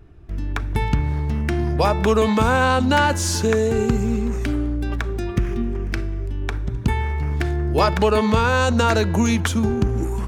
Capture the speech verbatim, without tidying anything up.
What would a man not say? What would a man not agree to?